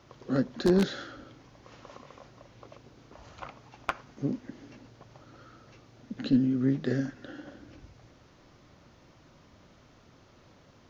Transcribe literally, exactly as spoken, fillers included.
Right there. Ooh. Can you read that?